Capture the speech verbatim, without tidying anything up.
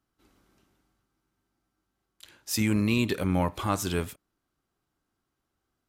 So you need a more positive